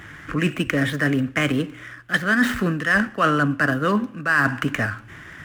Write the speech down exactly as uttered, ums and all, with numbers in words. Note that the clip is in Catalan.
polítiques de l'imperi es van esfondrar quan l'emperador va abdicar.